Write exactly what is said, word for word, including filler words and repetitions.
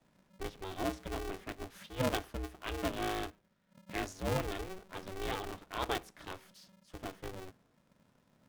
mich mal rausgenommen und vielleicht noch vier oder fünf andere Personen, also mir auch noch Arbeitskraft zur Verfügung